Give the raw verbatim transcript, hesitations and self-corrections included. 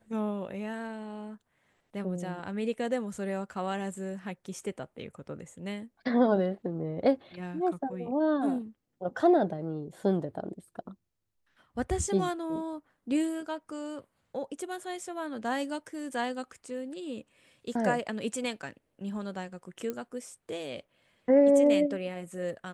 そう、いやー。でもじゃあ、アそう。メリカでもそれは変わらず発揮してたっていうことですね。そうですね。え、いやー、みねさんかっこいい。うは、ん。カナダに住んでたんですか？私もあ一時。の、留学を、一番最初はあの、大学在学中に、一はい。回、あの、いちねんかん、日本の大学休学して、えいちねんとー、りあえず、あ